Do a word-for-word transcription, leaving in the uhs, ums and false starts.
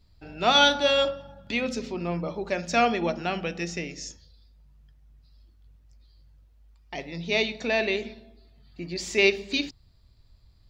Another beautiful number. Who can tell me what number this is? I didn't hear you clearly. Did you say fifty?